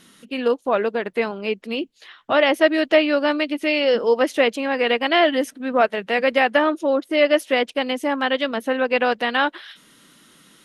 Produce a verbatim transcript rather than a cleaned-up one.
कि लोग फॉलो करते होंगे इतनी। और ऐसा भी होता है योगा में, जैसे ओवर स्ट्रेचिंग वगैरह का ना रिस्क भी बहुत रहता है। अगर ज्यादा हम फोर्स से अगर स्ट्रेच करने से हमारा जो मसल वगैरह होता है ना,